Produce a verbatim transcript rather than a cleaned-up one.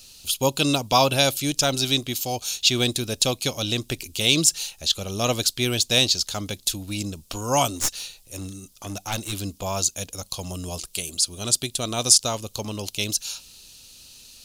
spoken about her a few times even before she went to the Tokyo Olympic Games. And she got a lot of experience there, and she's come back to win bronze in, on the uneven bars at the Commonwealth Games. We're going to speak to another star of the Commonwealth Games,